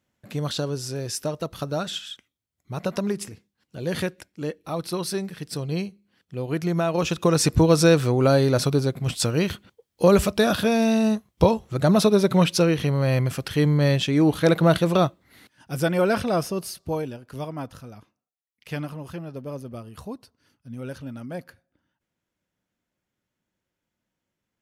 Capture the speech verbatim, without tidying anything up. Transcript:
להקים עכשיו איזה סטארט-אפ חדש, מה אתה תמליץ לי? ללכת לאוטסורסינג חיצוני, להוריד לי מהראש את כל הסיפור הזה, ואולי לעשות את זה כמו שצריך, או לפתח אה, פה, וגם לעשות את זה כמו שצריך, עם אה, מפתחים אה, שיהיו חלק מהחברה. אז אני הולך לעשות ספוילר כבר מההתחלה, כי אנחנו הולכים לדבר על זה בעריכות, אני הולך לנמק,